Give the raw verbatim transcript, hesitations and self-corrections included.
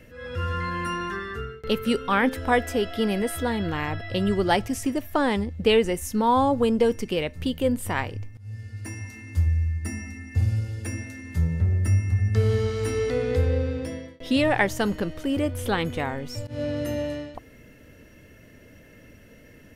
If you aren't partaking in the slime lab and you would like to see the fun, there's a small window to get a peek inside. Here are some completed slime jars.